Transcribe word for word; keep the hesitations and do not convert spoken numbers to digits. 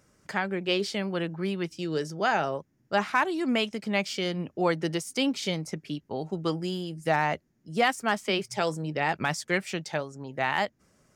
congregation would agree with you as well. But how do you make the connection or the distinction to people who believe that, yes, my faith tells me that, my scripture tells me that,